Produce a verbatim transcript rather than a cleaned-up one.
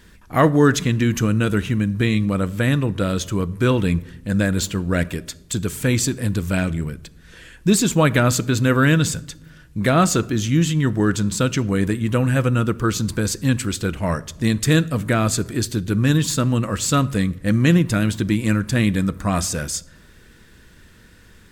Our words can do to another human being what a vandal does to a building, and that is to wreck it, to deface it, and devalue it. This is why gossip is never innocent. Gossip is using your words in such a way that you don't have another person's best interest at heart. The intent of gossip is to diminish someone or something, and many times to be entertained in the process.